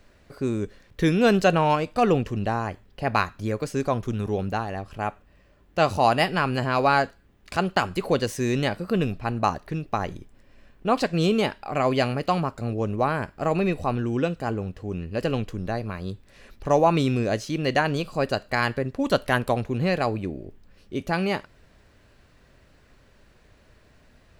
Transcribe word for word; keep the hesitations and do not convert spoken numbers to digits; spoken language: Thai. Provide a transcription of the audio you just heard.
ก็คือถึงเงินจะน้อยก็ลงทุนได้แค่บาทเดียวก็ซื้อกองทุนรวมได้แล้วครับแต่ขอแนะนำนะฮะว่าขั้นต่ำที่ควรจะซื้อเนี่ยก็คือ หนึ่งพัน บาทขึ้นไปนอกจากนี้เนี่ยเรายังไม่ต้องมากังวลว่าเราไม่มีความรู้เรื่องการลงทุนแล้วจะลงทุนได้ไหมเพราะว่ามีมืออาชีพในด้านนี้คอยจัดการเป็นผู้จัดการกองทุนให้เราอยู่อีกทั้งเนี่ย